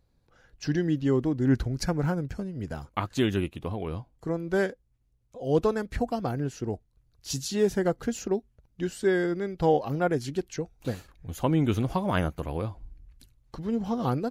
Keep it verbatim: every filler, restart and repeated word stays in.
주류 미디어도 늘 동참을 하는 편입니다. 악질적이기도 하고요. 그런데 얻어낸 표가 많을수록 지지의 세가 클수록 뉴스에는 더 악랄해지겠죠. 네. 서민 교수는 화가 많이 났더라고요. 그분이 화가 안 나,